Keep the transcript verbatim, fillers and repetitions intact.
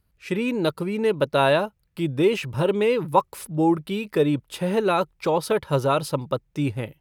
श्री नक़वी ने बताया कि देश भर में वक़्फ़ बोर्ड की करीब छह लाख चौसठ हजार संपत्ति हैं।